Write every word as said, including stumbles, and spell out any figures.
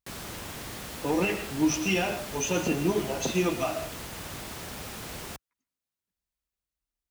Horrek guztiak osatzen du nazio bat.